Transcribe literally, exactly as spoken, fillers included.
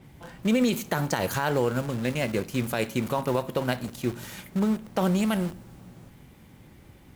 นี่ไม่มีตังค์จ่ายค่าโลนนะมึงแล้วเนี่ยเดี๋ยวทีมไฟทีมกล้องไปว่ากูต้องนัดอีกคิวมึงตอนนี้มัน